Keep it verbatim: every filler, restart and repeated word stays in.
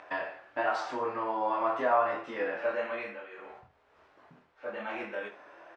Eh, me la sforno a Mattia vanettiere. Frate, ma che davvero? Frate, ma che davvero?